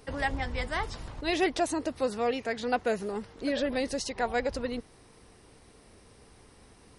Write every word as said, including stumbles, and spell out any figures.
Regularnie odwiedzać? No jeżeli czas na to pozwoli, także na pewno. Jeżeli będzie coś ciekawego, to będzie